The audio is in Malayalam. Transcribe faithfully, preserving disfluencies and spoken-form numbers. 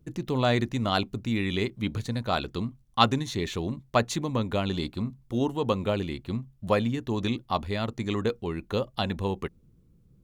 ആയിരത്തി തൊള്ളായിരത്തി നാൽപ്പത്തിയേഴിലെ വിഭജനകാലത്തും അതിനുശേഷവും പശ്ചിമബംഗാളിലേക്കും പൂർവ്വ ബംഗാളിലേക്കും വലിയ തോതിൽ അഭയാർത്ഥികളുടെ ഒഴുക്ക് അനുഭവപ്പെട്ടു.